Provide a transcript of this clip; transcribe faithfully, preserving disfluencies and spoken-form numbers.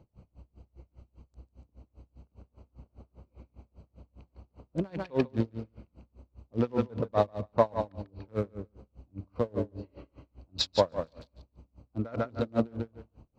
Then I told you a little bit about the problem with her and crows and sparks. And that is another